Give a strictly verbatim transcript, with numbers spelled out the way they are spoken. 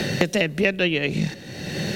Että en pieno jöi.